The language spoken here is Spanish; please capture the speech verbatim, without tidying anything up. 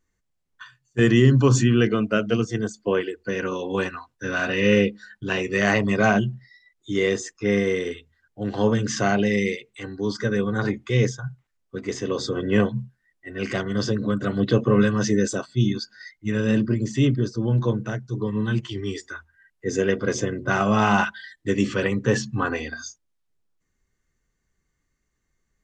Sería imposible contártelo sin spoiler, pero bueno, te daré la idea general y es que un joven sale en busca de una riqueza porque se lo soñó. En el camino se encuentran muchos problemas y desafíos y desde el principio estuvo en contacto con un alquimista que se le presentaba de diferentes maneras.